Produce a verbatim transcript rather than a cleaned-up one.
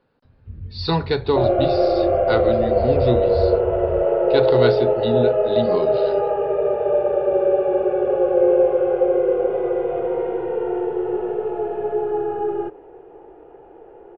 cent quatorze bis avenue Montjovis, quatre-vingt-sept mille Limoges.